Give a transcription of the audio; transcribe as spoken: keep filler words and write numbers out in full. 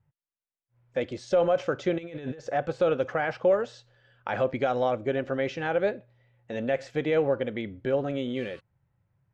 Thank you so much for tuning into this episode of the Crash Course. I hope you got a lot of good information out of it. In the next video, we're going to be building a unit.